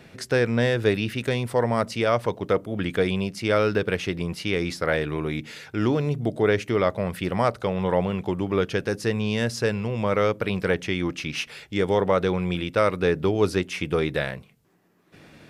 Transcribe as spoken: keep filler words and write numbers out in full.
externe verifică informația făcută publică inițial de președinția Israelului. Luni, Bucureștiul a confirmat că un român cu dublă cetățenie se numără printre cei uciși. E vorba de un militar de douăzeci și doi de ani.